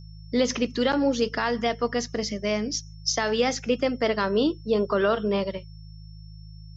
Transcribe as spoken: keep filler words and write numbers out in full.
L'escriptura musical d'èpoques precedents s'havia escrit en pergamí i en color negre.